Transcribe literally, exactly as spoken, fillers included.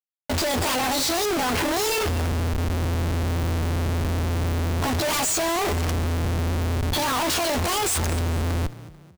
Qui est à l'origine, donc mille. Compilation. Et on refait le test.